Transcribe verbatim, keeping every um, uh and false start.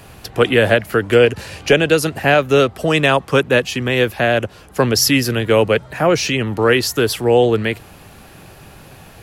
to put you ahead for good. Jenna doesn't have the point output that she may have had from a season ago, but how has she embraced this role and make